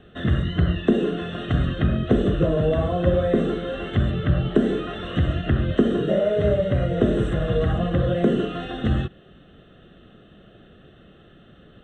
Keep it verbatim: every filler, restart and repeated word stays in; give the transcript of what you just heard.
Go all the way.